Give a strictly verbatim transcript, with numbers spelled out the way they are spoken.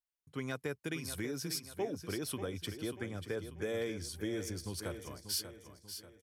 em até três vezes ou o preço da etiqueta em até dez vezes nos cartões.